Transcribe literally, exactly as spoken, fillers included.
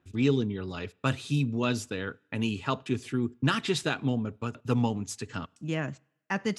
real in your life, but he was there and he helped you through not just that moment, but the moments to come. Yes. At the